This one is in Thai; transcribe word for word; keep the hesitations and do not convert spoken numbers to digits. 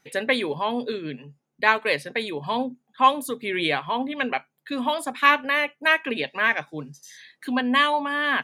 ฉันไปอยู่ห้องอื่นดาวเกรดฉันไปอยู่ห้องห้อง superior ห้องที่มันแบบคือห้องสภาพน่าน่าเกลียดมากอะคุณคือมันเน่ามาก